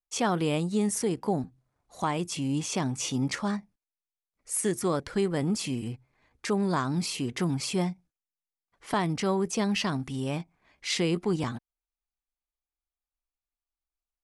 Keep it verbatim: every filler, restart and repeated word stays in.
孝廉因岁贡，怀菊向秦川。四座推文举，中郎许仲宣。泛舟江上别，谁不仰？